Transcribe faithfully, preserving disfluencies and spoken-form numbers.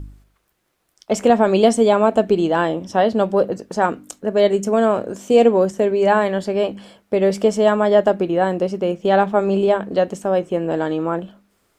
Es que la familia se llama Tapiridae, ¿sabes? No puede, o sea, te podrías dicho, bueno, ciervo, cervidae, no sé qué, pero es que se llama ya Tapiridae, entonces si te decía la familia, ya te estaba diciendo el animal.